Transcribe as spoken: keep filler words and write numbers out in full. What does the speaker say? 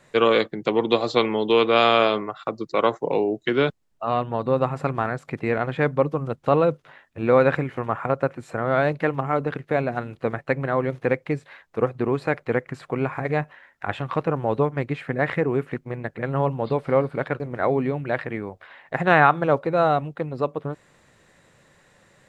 ايه رأيك انت برضو حصل الموضوع ده مع حد تعرفه او كده؟ اه الموضوع ده حصل مع ناس كتير. انا شايف برضو ان الطالب اللي هو داخل في المرحله بتاعه الثانويه، ايا كان المرحله اللي داخل فيها، لان انت محتاج من اول يوم تركز، تروح دروسك، تركز في كل حاجه، عشان خاطر الموضوع ما يجيش في الاخر ويفلت منك، لان هو الموضوع في الاول وفي الاخر من اول يوم لاخر يوم. احنا يا عم لو كده ممكن نظبط